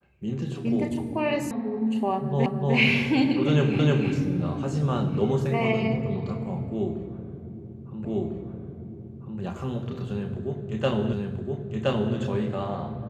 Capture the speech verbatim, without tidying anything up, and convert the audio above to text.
민트 초코 민트 초콜릿 너무 좋아하는데 한번 도전해 도전해 보겠습니다. 하지만 너무 센 거는 도전 네. 못할 것 같고 한번 한번 약한 것부터 도전해 보고 일단 오늘 해 보고 일단 오늘 저희가